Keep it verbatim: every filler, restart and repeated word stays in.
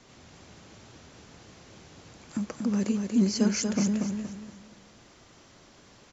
а поговорить нельзя, что ли?